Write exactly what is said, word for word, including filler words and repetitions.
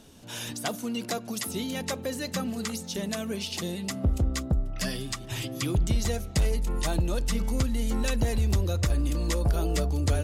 Safunika kusia kapezeka mu this generation. Hey, you deserve it. Kanoti kulila dali munga kanimbo kanga kunga.